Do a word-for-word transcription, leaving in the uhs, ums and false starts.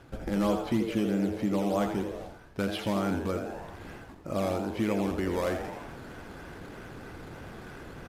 and I'll teach it, and if you don't like it, that's fine, but uh, if you don't want to be right.